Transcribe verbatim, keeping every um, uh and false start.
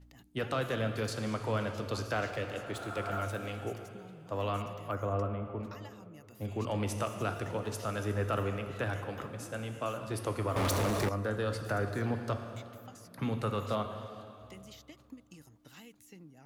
Ja taiteilijan työssä niin mä koen, että on tosi tärkeää, että pystyy tekemään sen niin kuin, tavallaan aika lailla niin kuin, niin kuin omista lähtökohdistaan ja siinä ei tarvitse niin kuin tehdä kompromisseja niin paljon. Siis toki varmasti on tilanteita, joissa täytyy, mutta, mutta tota,